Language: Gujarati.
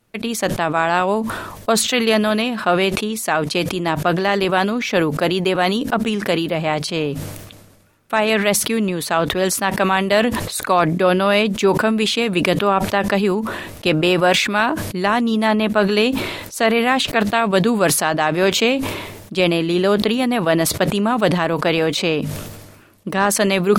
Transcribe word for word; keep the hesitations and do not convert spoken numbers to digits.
વહીવટી સત્તાવાળાઓ ઓસ્ટ્રેલિયનોને હવેથી સાવચેતીના પગલાં લેવાનું શરૂ કરી દેવાની અપીલ કરી રહ્યા છે. Fire rescue new south વેલ્સના commander Scott ડોનોએ જોખમ વિશે વિગતો આપતા કહ્યું કે બે વર્ષમાં લા નીનાને પગલે સરેરાશ કરતાં વધુ વરસાદ આવ્યો છે, જેણે લીલોતરી અને વનસ્પતિમાં વધારો કર્યો છે. ઘાસ અને વૃક્ષ